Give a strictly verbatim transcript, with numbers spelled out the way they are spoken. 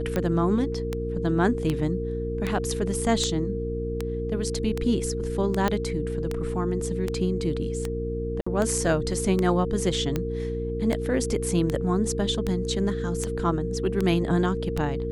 But for the moment, for the month even, perhaps for the session, there was to be peace with full latitude for the performance of routine duties. There was, so to say, no opposition, and at first it seemed that one special bench in the House of Commons would remain unoccupied,